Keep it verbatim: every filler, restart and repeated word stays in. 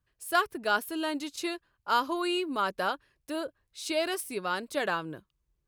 ستھ گھاسہٕ لنٛجہِ چھِ آہوئی ماتا تہٕ شیرس یِوان چڑاونہٕ۔